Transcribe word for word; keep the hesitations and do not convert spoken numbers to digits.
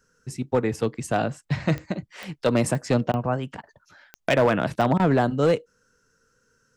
Sí, por eso quizás tomé esa acción tan radical. Pero bueno, estamos hablando de